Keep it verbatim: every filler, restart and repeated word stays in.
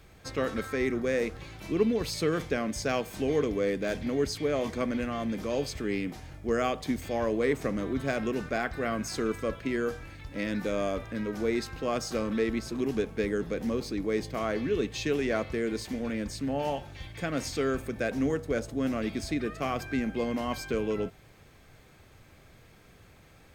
starting to fade away. A little more surf down South Florida way. That north swell coming in on the Gulf Stream, we're out too far away from it. We've had little background surf up here, and uh, in the waist plus zone, maybe it's a little bit bigger, but mostly waist high. Really chilly out there this morning, and small kind of surf with that northwest wind on. You can see the tops being blown off still a little.